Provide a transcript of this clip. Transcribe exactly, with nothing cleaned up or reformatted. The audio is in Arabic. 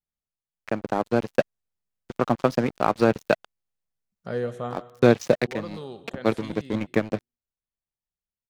كان بتاع عبد الظاهر السقا. رقم خمسة مين؟ عبد الظاهر السقا. ايوه فاهم. عبد الظاهر السقا كان وبرضه كان كان برضه من في الممثلين الجامدة.